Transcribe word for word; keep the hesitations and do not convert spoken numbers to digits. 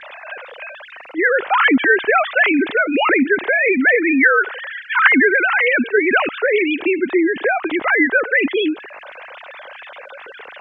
You find yourself saying the stuff wanting to say, maybe you're stronger than I am, so you don't say anything, but to yourself, and you find yourself thinking,